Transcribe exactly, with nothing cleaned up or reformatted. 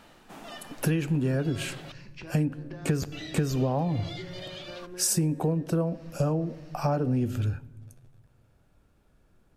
Três mulheres em casual se encontram ao ar livre.